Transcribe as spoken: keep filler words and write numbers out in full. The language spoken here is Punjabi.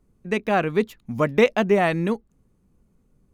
ਦੇ ਘਰ ਵਿੱਚ ਵੱਡੇ ਅਧਿਐਨ ਨੂੰ